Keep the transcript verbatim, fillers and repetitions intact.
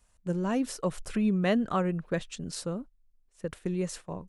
"The lives of three men are in question, sir," said Phileas Fogg.